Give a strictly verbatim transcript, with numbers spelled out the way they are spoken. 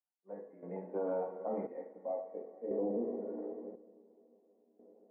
Like the Ninja, I mean Xbox halo.